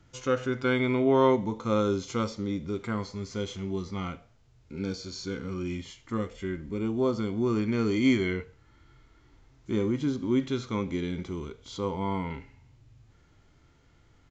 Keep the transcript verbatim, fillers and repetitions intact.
structured thing in the world, because trust me, the counseling session was not necessarily structured, but it wasn't willy-nilly either. Yeah, we just we just gonna get into it. So um